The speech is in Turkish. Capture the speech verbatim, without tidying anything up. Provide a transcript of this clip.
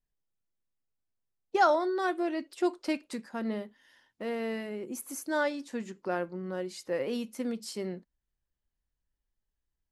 Ya onlar böyle çok tek tük hani e, istisnai çocuklar bunlar işte eğitim için.